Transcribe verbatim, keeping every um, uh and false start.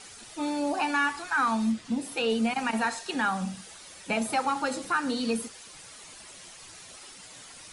Com o Renato, não. Não sei, né? Mas acho que não. Deve ser alguma coisa de família.